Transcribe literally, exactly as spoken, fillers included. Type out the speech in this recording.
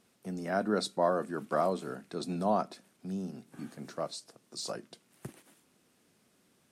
in the address bar of your browser does not mean you can trust the site.